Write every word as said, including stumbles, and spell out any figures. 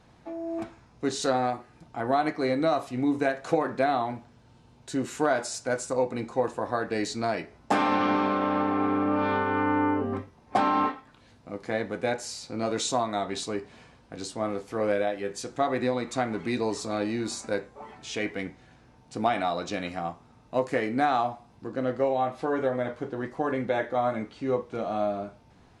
which uh, ironically enough, you move that chord down two frets, that's the opening chord for Hard Day's Night. Okay, but that's another song, obviously. I just wanted to throw that at you. It's probably the only time the Beatles uh, use that shaping, to my knowledge anyhow. Okay, now we're going to go on further. I'm going to put the recording back on and cue up the uh,